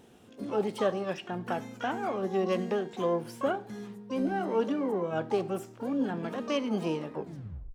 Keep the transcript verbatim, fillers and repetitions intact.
ഒരു ചെറിയ കഷ്ണം പട്ട, ഒരു രണ്ട് ക്ലോവ്സ്, പിന്നെ ഒരു ടേബിൾ സ്പൂൺ നമ്മുടെ പെരിഞ്ജീരകവും.